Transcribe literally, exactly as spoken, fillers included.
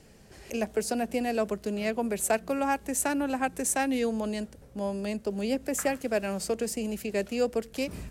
Las personas tienen la oportunidad de conversar con los artesanos, las artesanas, y es un momento, momento muy especial que para nosotros es significativo porque